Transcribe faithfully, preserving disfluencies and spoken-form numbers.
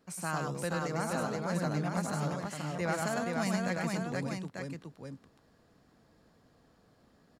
pasado, pero te vas a dar cuenta, a mí me ha pasado, te vas a dar cuenta que tú puedes